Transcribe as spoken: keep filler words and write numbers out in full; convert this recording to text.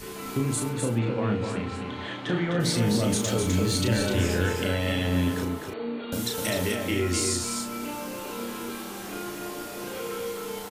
Who's Toby Orenstein? Toby Orenstein runs Toby's Dinner Theater in Cleveland, and it is